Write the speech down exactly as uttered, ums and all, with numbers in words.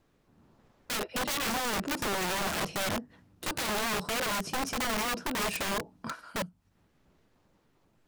对，平常好像也不怎么聊天，就感觉我和我的亲戚都没有特别熟。